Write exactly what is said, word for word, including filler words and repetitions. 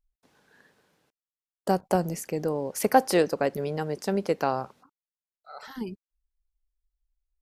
だったんですけど、セカチュウとか言ってみんなめっちゃ見てた。はい。